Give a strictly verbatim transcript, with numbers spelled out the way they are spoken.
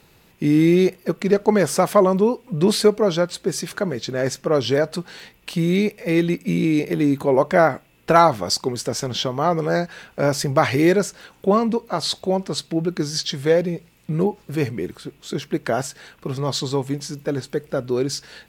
E eu queria começar falando do seu projeto especificamente, né? Esse projeto que ele, ele coloca travas, como está sendo chamado, né? Assim, barreiras, quando as contas públicas estiverem no vermelho. Se eu explicasse para os nossos ouvintes e telespectadores